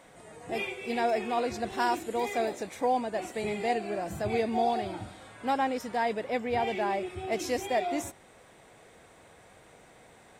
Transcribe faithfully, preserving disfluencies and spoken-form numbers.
you know, acknowledge the past, but also it's a trauma that's been embedded with us. So we are mourning, not only today, but every other day. It's just that this